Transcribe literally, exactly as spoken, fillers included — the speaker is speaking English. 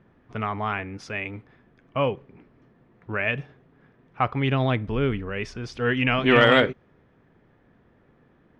something online saying, "Oh, red? How come you don't like blue? You racist?" Or you know, you're you know, right. right.